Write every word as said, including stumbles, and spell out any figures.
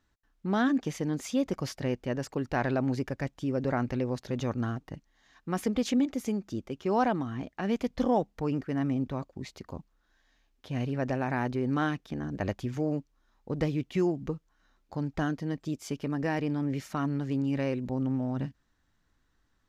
Ma anche se non siete costretti ad ascoltare la musica cattiva durante le vostre giornate, ma semplicemente sentite che oramai avete troppo inquinamento acustico, che arriva dalla radio in macchina, dalla tivù o da YouTube, con tante notizie che magari non vi fanno venire il buon umore.